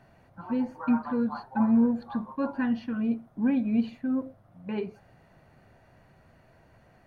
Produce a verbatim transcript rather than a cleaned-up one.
This includes a move to potentially reissue bass.